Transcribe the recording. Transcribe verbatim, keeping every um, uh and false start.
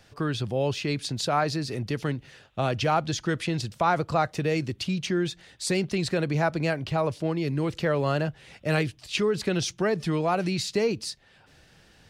Workers of all shapes and sizes and different uh, job descriptions. At five o'clock today, the teachers, same thing's going to be happening out in California and North Carolina, and I'm sure it's going to spread through a lot of these states.